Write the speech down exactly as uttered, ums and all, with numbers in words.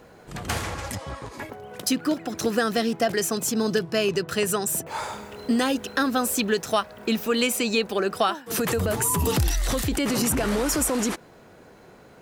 Tu cours pour trouver un véritable sentiment de paix et de présence. Nike Invincible trois. Il faut l'essayer pour le croire. Photobox. Profitez de jusqu'à moins soixante-dix pour cent